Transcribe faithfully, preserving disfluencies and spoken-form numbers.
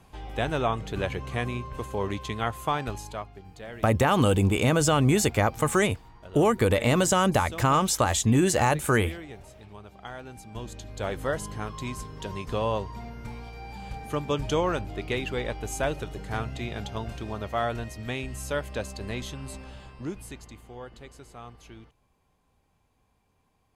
then along to Letterkenny before reaching our final stop in Derry by downloading the Amazon Music app for free, or go to amazon dot com slash news ad free. In one of Ireland's most diverse counties, Donegal. From Bundoran, the gateway at the south of the county and home to one of Ireland's main surf destinations, Route sixty-four takes us on through